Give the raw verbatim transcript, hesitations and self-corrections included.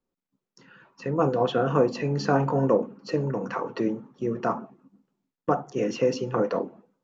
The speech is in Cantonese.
請問我想去青山公路青龍頭段要搭乜嘢車先去到